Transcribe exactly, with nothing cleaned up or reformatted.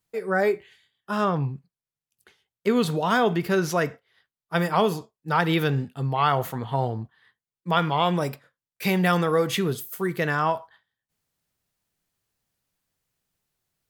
right? Um, it was wild because like, I mean, I was not even a mile from home. My mom like came down the road. She was freaking out.